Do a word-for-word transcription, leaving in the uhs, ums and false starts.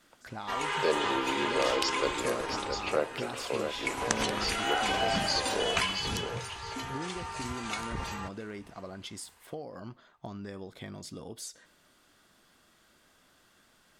Cloud. Then he realized that he was attracted for Doing a three minor to moderate avalanches form on the volcano slopes.